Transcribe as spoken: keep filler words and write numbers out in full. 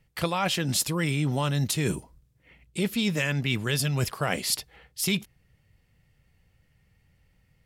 Colossians three, one and two. If ye then be risen with Christ, seek